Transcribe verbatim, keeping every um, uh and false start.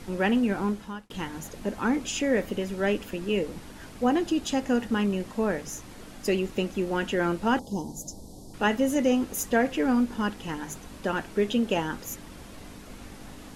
running your own podcast but aren't sure if it is right for you, why don't you check out my new course, So You Think You Want Your Own Podcast, by visiting start your own podcast dot bridging gaps